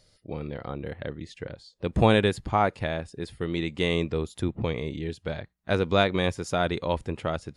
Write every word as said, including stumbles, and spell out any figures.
when they're under heavy stress. The point of this podcast is for me to gain those two point eight years back. As a black man, society often tries to